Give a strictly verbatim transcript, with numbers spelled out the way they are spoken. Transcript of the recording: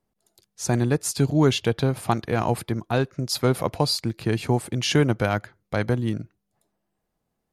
Seine letzte Ruhestätte fand er auf dem Alten Zwölf-Apostel-Kirchhof in Schöneberg bei Berlin.